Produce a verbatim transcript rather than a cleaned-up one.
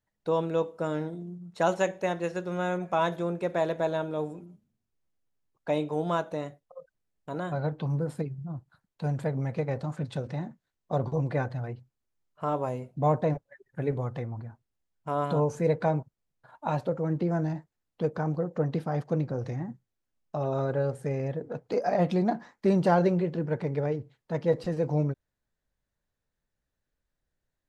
तो हम लोग कं- चल सकते हैं। अब जैसे तुम्हें पाँच जून के पहले पहले हम लोग कहीं घूम आते हैं, है ना। अगर तुम भी फ्री हो ना, तो इनफैक्ट मैं क्या कहता हूँ, फिर चलते हैं और घूम के आते हैं भाई। हाँ भाई। बहुत टाइम, लिटरली बहुत टाइम हो गया। हाँ हाँ। तो फिर एक काम, आज तो ट्वेंटी वन है, तो एक काम करो ट्वेंटी फाइव को निकलते हैं। और फिर एटलीस्ट ना तीन चार दिन की ट्रिप रखेंगे भाई, ताकि अच्छे से घूम